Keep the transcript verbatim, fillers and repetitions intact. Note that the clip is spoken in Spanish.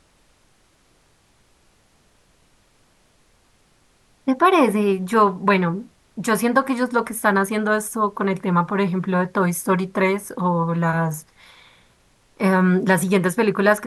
¿Te parece? Yo, bueno, yo siento que ellos lo que están haciendo esto con el tema, por ejemplo, de Toy Story tres o las, em, las siguientes películas